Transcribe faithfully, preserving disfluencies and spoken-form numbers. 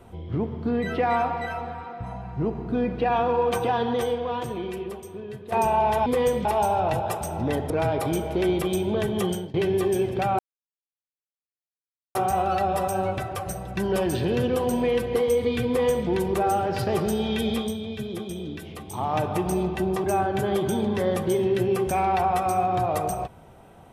रुक जाओ रुक जाओ जाने वाली रुक जा, मैं राही तेरी मंजिल का, नजरों में तेरी मैं बुरा सही, आदमी पूरा नहीं मैं दिल का।